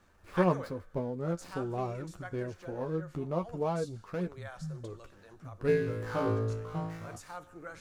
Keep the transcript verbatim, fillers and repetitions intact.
Proms of bonests alive, therefore, do not widen craters, but bring the colors contrast.